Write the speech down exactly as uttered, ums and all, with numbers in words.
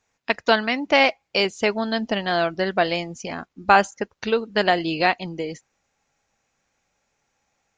Actualmente es segundo entrenador del Valencia Basket Club de la Liga Endesa.